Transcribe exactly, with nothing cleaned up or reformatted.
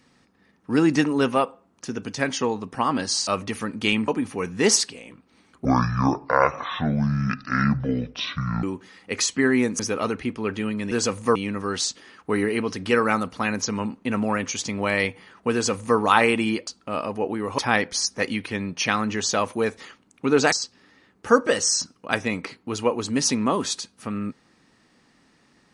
really didn't live up to the potential, the promise of different games hoping for. This game, where you're actually able to experience that other people are doing, and there's a ver- universe where you're able to get around the planets in a, in a more interesting way, where there's a variety uh, of what we were types that you can challenge yourself with, where there's actually purpose, I think, was what was missing most from